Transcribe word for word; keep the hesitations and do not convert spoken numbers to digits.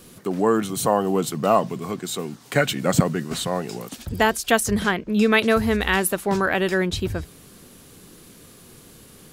the words of the song and what it's about, but the hook is so catchy. That's how big of a song it was. That's Justin Hunt. You might know him as the former editor-in-chief of